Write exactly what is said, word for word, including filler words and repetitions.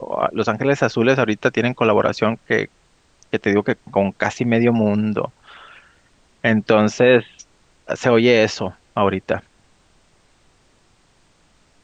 oh, Los Ángeles Azules ahorita tienen colaboración que, que te digo que con casi medio mundo. Entonces, se oye eso ahorita.